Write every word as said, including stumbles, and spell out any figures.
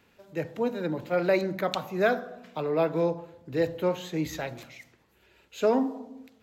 después de demostrar la incapacidad a lo largo de estos seis años. Son